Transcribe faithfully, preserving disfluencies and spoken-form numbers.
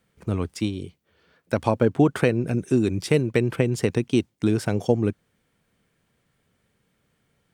เทคโนโลยีแต่พอไปพูดเทรนด์อันอื่นเช่นเป็นเทรนด์เศรษฐกิจหรือสังคมหรือ